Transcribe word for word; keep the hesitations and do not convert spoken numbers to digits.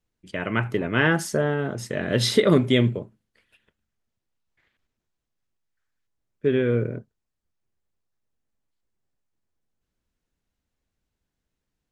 que armaste la masa, o sea, lleva un tiempo. Pero